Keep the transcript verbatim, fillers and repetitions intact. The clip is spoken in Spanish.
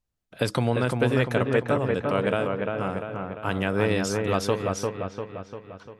Es como una especie de carpeta donde tú agra- a- a- añades las hojas.